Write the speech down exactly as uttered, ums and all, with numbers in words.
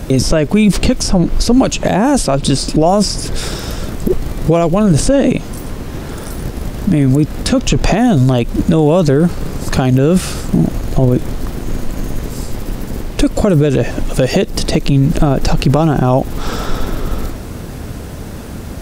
It's like we've kicked so, so much ass, I've just lost what I wanted to say. I mean, we took Japan like no other, kind of. Oh, we took quite a bit of a hit to taking uh, Tachibana out.